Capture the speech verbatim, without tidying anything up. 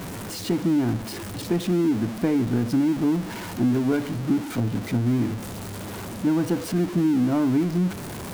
It's checking out, especially the pace where it's enabled and the work is good for your career. There was absolutely no reason